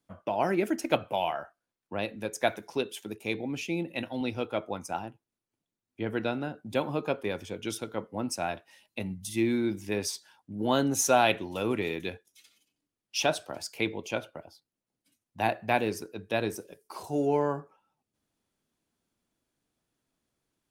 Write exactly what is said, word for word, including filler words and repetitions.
bar. You ever take a bar, right, that's got the clips for the cable machine and only hook up one side? You ever done that? Don't hook up the other side. Just hook up one side and do this one side loaded chest press, cable chest press. That that is that is a core